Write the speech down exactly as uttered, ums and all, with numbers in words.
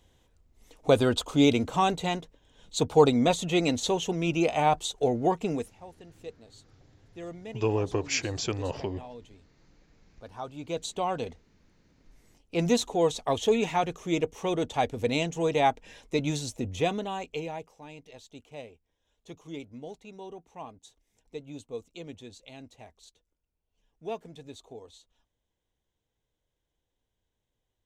Whether it's creating content, supporting messaging and social media apps, or working with health and fitness, there are many Давай пообщаемся нахуй. But how do you get started? In this course, I'll show you how to create a prototype of an Android app that uses the Gemini A I Client S D K to create multimodal prompts that use both images and text. Welcome to this course.